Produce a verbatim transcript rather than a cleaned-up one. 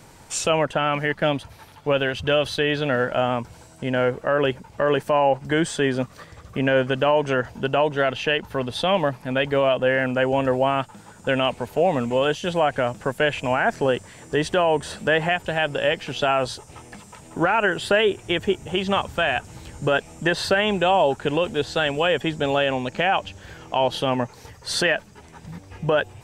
Summertime, here comes, whether it's dove season or um, you know, early early fall goose season. You know, the dogs are the dogs are out of shape for the summer, and they go out there and they wonder why they're not performing. Well, it's just like a professional athlete. These dogs, they have to have the exercise. Ryder, say if he, he's not fat, but this same dog could look this same way if he's been laying on the couch all summer, set. But